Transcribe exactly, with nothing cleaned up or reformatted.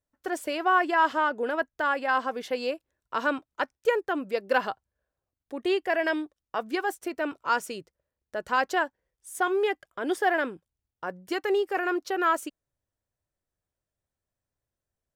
अत्र सेवायाः गुणवत्तायाः विषये अहम् अत्यन्तं व्यग्रः। पुटीकरणम् अव्यवस्थितम् आसीत्, तथा च सम्यक् अनुसरणम्, अद्यतनीकरणं च नासीत्।